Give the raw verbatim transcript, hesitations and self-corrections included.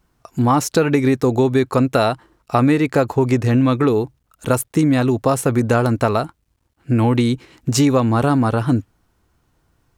Master degree ತೊಗೋಬೇಕಂತ ಅಮೆರಿಕಾಗ್ ಹೋಗಿದ್ ಹೆಣ್ಮಗಳು ರಸ್ತಿ ಮ್ಯಾಲ್ ಉಪಾಸ ಬಿದ್ದಾಳಂತಲಾ ನೋಡಿ ಜೀವ ಮರಮರ ಅಂತ್.